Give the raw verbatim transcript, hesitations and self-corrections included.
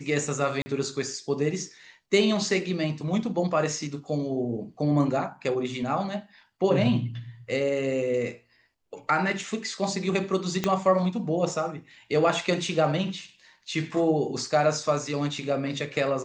seguir essas aventuras com esses poderes. Tem um segmento muito bom, parecido com o, com o mangá, que é o original, né? Porém, uhum. é, a Netflix conseguiu reproduzir de uma forma muito boa, sabe? Eu acho que antigamente, tipo, os caras faziam antigamente aquelas